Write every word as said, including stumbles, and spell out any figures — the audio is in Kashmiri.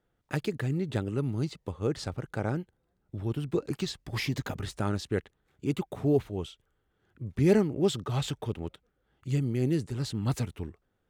اکہ گھنہ جنگلہٕ مٔنٛزۍ پہٲڑۍ سفر کران ووتس بہٕ أکس پوشیدہ قبرستانس پیٹھ ییٚتہ خوف اوس۔ بیرن اوس گاسہٕ کھوٚتمت ییٚمۍ میٲنس دلس مسر تُل۔